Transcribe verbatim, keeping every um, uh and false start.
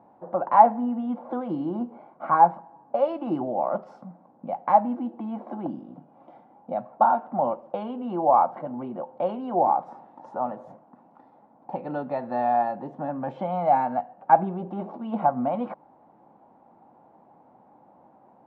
of I P v three have eighty watts. Yeah, I P v three. Yeah, box mode, eighty watts can read eighty watts. So let's take a look at the this machine, and I P v three have many